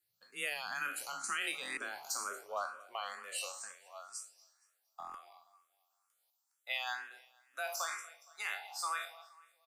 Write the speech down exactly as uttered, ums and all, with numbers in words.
Yeah, and I'm, I'm trying to get back to like what my initial thing was. Um, and that's like, yeah, so like,